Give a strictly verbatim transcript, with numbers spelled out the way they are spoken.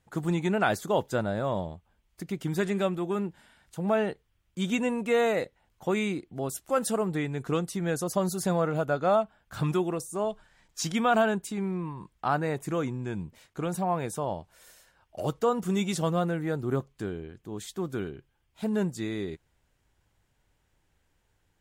그 분위기는 알 수가 없잖아요. 특히 김세진 감독은 정말 이기는 게 거의 뭐 습관처럼 돼 있는 그런 팀에서 선수 생활을 하다가 감독으로서 지기만 하는 팀 안에 들어있는 그런 상황에서 어떤 분위기 전환을 위한 노력들 또 시도들 했는지